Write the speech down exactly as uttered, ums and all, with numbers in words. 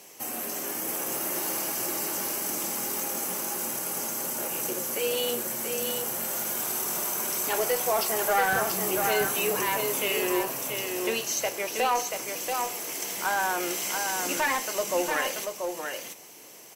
As you can see, see. Now with this wash and dry, because you have to do each step yourself, step yourself. Um, um, you kind of have to look over it. Look over it.